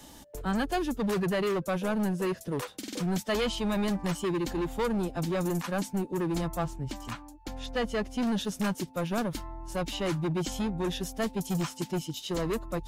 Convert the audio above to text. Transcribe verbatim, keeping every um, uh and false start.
Она также поблагодарила пожарных за их труд. В настоящий момент на севере Калифорнии объявлен красный уровень опасности. В штате активно шестнадцать пожаров, сообщает би би си, больше ста пятидесяти тысяч человек покинули